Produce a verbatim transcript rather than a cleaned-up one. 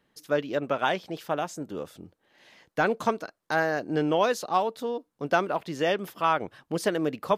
weil die ihren Bereich nicht verlassen dürfen. Dann kommt äh, ein neues Auto und damit auch dieselben Fragen. Muss dann immer die Kopf